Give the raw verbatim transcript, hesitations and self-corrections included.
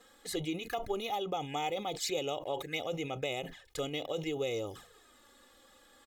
nyiso ji ni kapo ni albam mare machielo ok ne odhi maber, to ne odhi weyo